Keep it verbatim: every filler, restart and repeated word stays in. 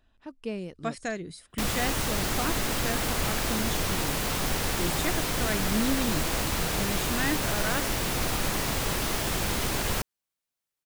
Okay, повторюсь, включается факт, включается акт мышления. То есть человек открывает дневник и начинает раз